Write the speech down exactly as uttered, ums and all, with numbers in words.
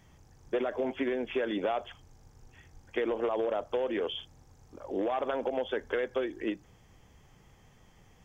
de la confidencialidad que los laboratorios guardan como secreto y, y